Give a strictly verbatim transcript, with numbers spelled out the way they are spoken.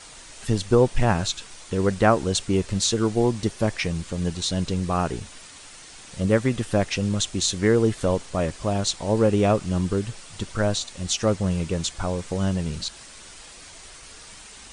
If his bill passed, there would doubtless be a considerable defection from the dissenting body, and every defection must be severely felt by a class already outnumbered, depressed, and struggling against powerful enemies.